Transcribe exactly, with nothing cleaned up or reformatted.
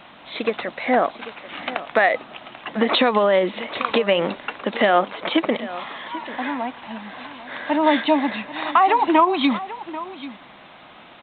she gets her pill. But the trouble is giving the pill to Tiffany. I don't like pills. I don't like jungle juice. I don't know you.